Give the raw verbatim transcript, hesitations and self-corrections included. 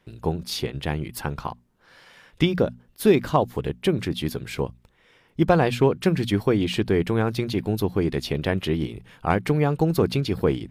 仅供前瞻与参考。第一个，最靠谱的政治局怎么说？一般来说，政治局会议是对中央经济工作会议的前瞻指引，而中央工作经济会议